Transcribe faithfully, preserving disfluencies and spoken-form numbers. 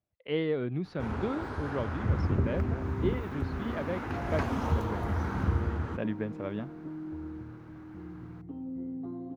Et heu, nous sommes deux aujourd'hui, moi c'est Ben et je suis avec Baptiste. Salut Baptiste. Salut Ben, ça va bien?